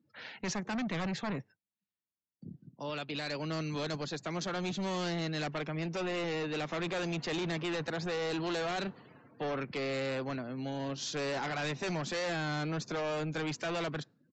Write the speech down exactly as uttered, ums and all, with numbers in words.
Exactamente, Gary Suárez. Hola Pilar Egunon. Bueno, pues estamos ahora mismo en el aparcamiento de, de la fábrica de Michelin, aquí detrás del Boulevard, porque bueno, hemos eh, agradecemos eh, a nuestro entrevistado, a la persona